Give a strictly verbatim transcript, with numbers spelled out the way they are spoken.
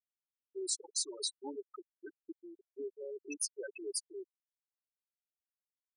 There's also a school of its graduate school.